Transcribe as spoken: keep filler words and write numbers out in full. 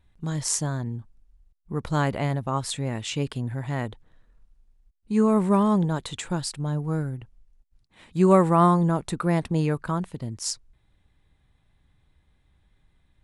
"My son," replied Anne of Austria, shaking her head, "you are wrong not to trust my word. You are wrong not to grant me your confidence.